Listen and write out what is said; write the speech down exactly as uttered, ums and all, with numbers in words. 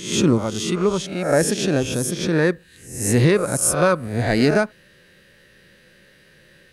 שילוב, אנשים לא משקיעים בעסק שלהם, שהעסק שלהם זה הם עצמם והידע